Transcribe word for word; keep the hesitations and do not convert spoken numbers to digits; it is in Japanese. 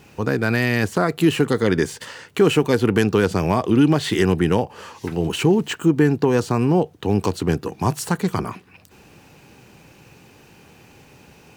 お題だね。さあ九州係です。今日紹介する弁当屋さんはうるま市えのびの松竹弁当屋さんのとんかつ弁当。松茸かな。